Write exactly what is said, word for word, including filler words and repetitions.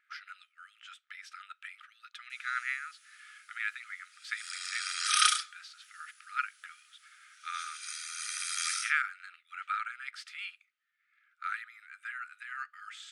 in the world just based on the bankroll that Tony Khan has. I mean, I think we can safely say that he's the best as far as product goes. Um, but yeah, and then what about N X T? I mean, there there are